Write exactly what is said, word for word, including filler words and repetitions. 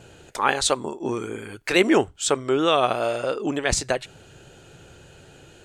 drejer sig om uh, Grêmio, som møder uh, Universidade.